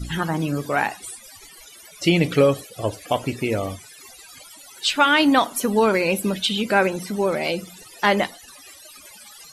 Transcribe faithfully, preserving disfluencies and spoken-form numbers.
have any regrets. Tina Clough of Poppy P R. Try not to worry as much as you're going to worry, and